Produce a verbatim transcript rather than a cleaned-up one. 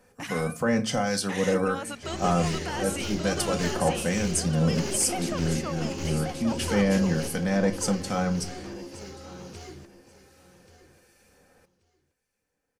for a franchise or whatever. Um, that's, that's why they're called fans. You know, it's you're, you're, you're a huge fan. You're a fanatic sometimes.